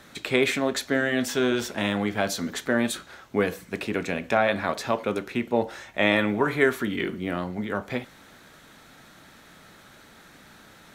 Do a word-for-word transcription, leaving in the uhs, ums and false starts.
educational experiences, and we've had some experience with the ketogenic diet and how it's helped other people, and we're here for you. You know, we are paying